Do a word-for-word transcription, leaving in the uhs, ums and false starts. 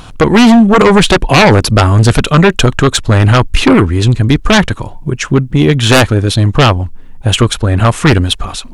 But reason would overstep all its bounds if it undertook to explain how pure reason can be practical, which would be exactly the same problem as to explain how freedom is possible.